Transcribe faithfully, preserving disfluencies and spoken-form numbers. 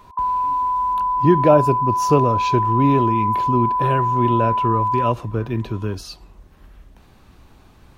You guys at Mozilla should really include every letter of the alphabet into this.